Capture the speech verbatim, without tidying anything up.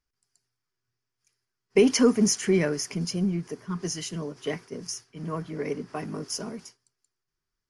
Beethoven's trios continued the compositional objectives inaugurated by Mozart.